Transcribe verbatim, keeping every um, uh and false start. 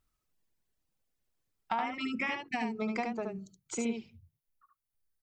Ay, me encantan, me encantan. Sí.